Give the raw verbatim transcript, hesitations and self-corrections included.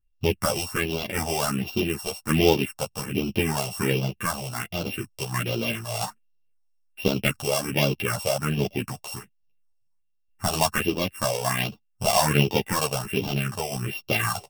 mutta useilla ehoamme sinisesta muovista tehdyn tilausrielän kahona ärsytti Madeleenaa. Sen takia oli vaikea saada nukituksi. Hän makasi vatsallaan ja aurinko korvansi hänen ruumistaan.